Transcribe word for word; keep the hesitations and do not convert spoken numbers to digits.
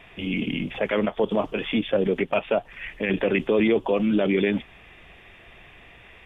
y sacar una foto más precisa de lo que pasa en el territorio con la violencia